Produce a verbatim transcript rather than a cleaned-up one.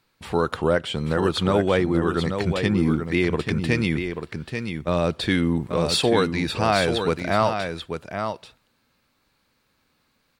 for a correction. There was no way we were going to continue, be able to continue, be able to continue uh, to uh, soar at these highs without without